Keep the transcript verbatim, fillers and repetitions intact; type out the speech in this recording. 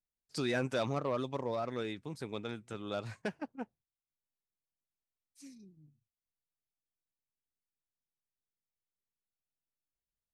Estudiante, vamos a robarlo por robarlo y pum, se encuentra en el celular.